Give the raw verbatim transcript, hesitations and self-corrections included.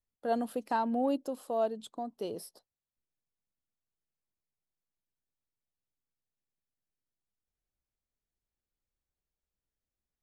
para não ficar muito fora de contexto.